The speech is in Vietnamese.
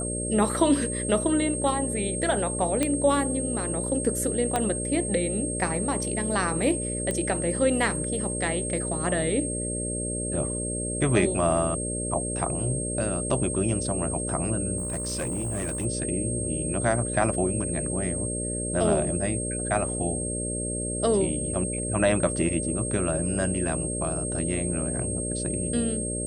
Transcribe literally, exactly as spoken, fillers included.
nó không nó không liên quan gì, tức là nó có liên quan nhưng mà nó không thực sự liên quan mật thiết đến cái mà chị đang làm ấy, và chị cảm thấy hơi nản khi học cái cái khóa đấy. Dạ. Cái việc ừ. mà học thẳng uh, tốt nghiệp cử nhân xong rồi học thẳng lên thạc sĩ hay là tiến sĩ thì nó khá khá là phổ biến bên ngành của em, nên ừ. là em thấy khá là khô. Ừ. Thì hôm, hôm nay em gặp chị thì chị có kêu là em nên đi làm một uh, thời gian rồi hẳn học thạc sĩ. Ừ.